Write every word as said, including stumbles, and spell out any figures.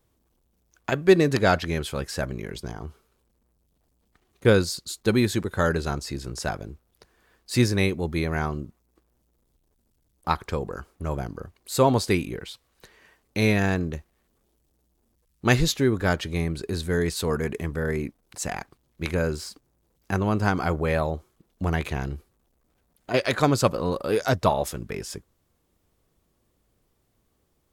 I've been into gacha games for like seven years now. Because W Supercard is on season seven. Season eight will be around October, November. So almost eight years. And my history with gacha games is very sordid and very sad. Because at the one time I wail when I can. I, I call myself a, a dolphin, basic.